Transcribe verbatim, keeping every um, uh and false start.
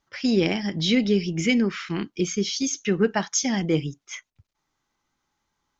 Prière, Dieu guérit Xénophon et ses fils purent repartir à Bérite.